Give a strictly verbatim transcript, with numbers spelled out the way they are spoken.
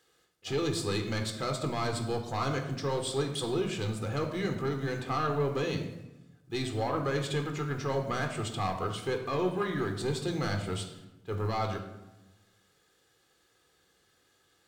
Chili Sleep makes customizable climate-controlled sleep solutions that help you improve your entire well-being. These water-based temperature-controlled mattress toppers fit over your existing mattress to provide your